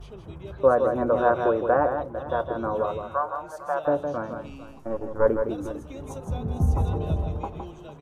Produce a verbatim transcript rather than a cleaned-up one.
Slide right handle halfway back, tap the now lock from, test line, and it is ready for use.